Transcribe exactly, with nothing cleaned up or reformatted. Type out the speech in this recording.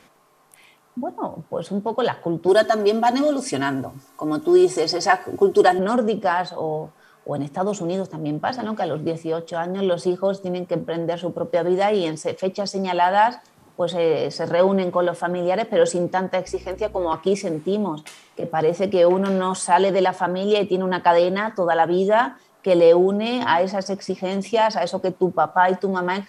Bueno, pues un poco las culturas también van evolucionando. Como tú dices, esas culturas nórdicas o, o en Estados Unidos también pasa, ¿no? Que a los dieciocho años los hijos tienen que emprender su propia vida y en fechas señaladas pues eh, se reúnen con los familiares, pero sin tanta exigencia como aquí sentimos, que parece que uno no sale de la familia y tiene una cadena toda la vida que le une a esas exigencias, a eso que tu papá y tu mamá